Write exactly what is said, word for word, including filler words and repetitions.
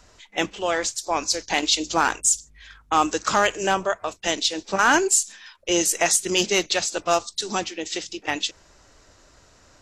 employer-sponsored pension plans. Um, the current number of pension plans is estimated just above two hundred fifty pension